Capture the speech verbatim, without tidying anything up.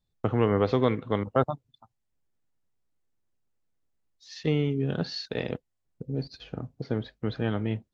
Por ejemplo, me pasó con, con la raza. Sí, no sé, qué sé yo, no sé, me salían lo mismo.